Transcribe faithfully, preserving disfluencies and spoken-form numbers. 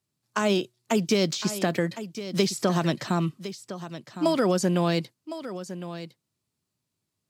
I I did, she I, stuttered. I did. They still stuttered. haven't come. They still haven't come. Mulder was annoyed. Mulder was annoyed.